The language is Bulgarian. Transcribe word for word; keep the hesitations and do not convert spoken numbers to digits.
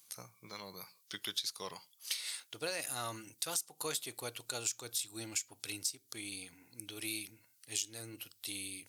Та, дано да приключи скоро. Добре, а, това спокойствие, което казваш, което си го имаш по принцип и дори ежедневното ти